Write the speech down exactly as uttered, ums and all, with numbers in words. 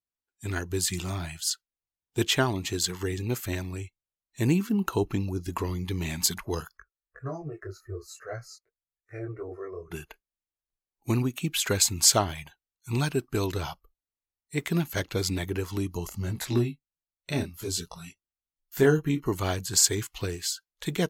In our busy lives, the challenges of raising a family and even coping with the growing demands at work can all make us feel stressed and overloaded. When we keep stress inside and let it build up, it can affect us negatively both mentally and physically. Therapy provides a safe place to get